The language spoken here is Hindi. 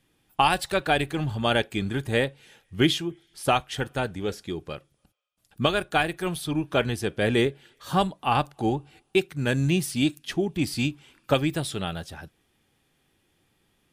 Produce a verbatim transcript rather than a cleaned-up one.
आज का कार्यक्रम हमारा केंद्रित है विश्व साक्षरता दिवस के ऊपर। मगर कार्यक्रम शुरू करने से पहले हम आपको एक नन्ही सी एक छोटी सी कविता सुनाना चाहते।